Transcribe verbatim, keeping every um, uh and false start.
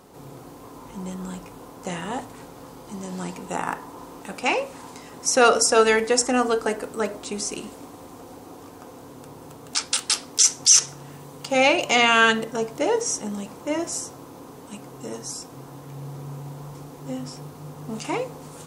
and then like that, and then like that. Okay? So so they're just gonna look like like juicy. Okay, and like this, and like this, like this, this. Okay?